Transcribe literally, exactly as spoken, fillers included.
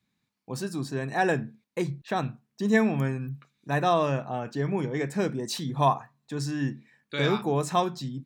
我是主持人 Alan。 哎 Sean， 今天我们来到了呃节目有一个特别企划，就是德国超级